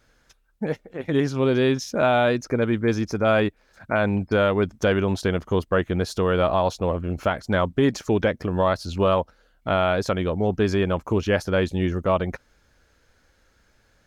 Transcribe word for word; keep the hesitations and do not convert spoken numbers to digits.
It is what it is. Uh, it's going to be busy today. And uh, with David Ornstein, of course, breaking this story that Arsenal have in fact now bid for Declan Rice as well. Uh, it's only got more busy. And of course, yesterday's news regarding